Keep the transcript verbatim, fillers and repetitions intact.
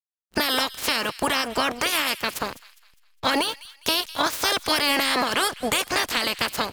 लक्ष्यहरू पूरा गर्दै आएका छौँ अनि केही असल परिणामहरू देख्न थालेका छौँ।